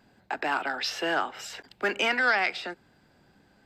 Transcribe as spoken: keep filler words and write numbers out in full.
about ourselves. When interaction